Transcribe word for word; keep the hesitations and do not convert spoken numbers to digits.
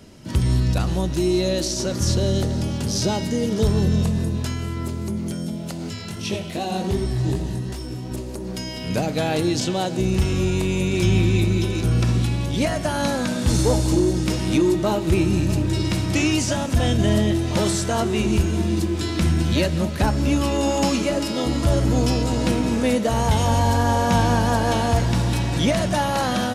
Tamo di je srce zadilo, čeka ruku da ga izvadi. Jedan boku ljubavi ti za mene ostavi, jednu kapiju, jednu mrvu mi daj. Jedan